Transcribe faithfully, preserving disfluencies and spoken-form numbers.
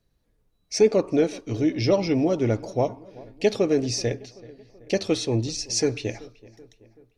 cinquante-neuf rue Georges Moy de la Croix, quatre-vingt-dix-sept, quatre cent dix Saint-Pierre